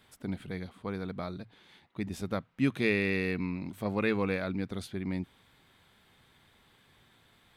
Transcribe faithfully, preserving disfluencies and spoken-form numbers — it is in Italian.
te ne frega, fuori dalle balle. Quindi è stata più che mh, favorevole al mio trasferimento.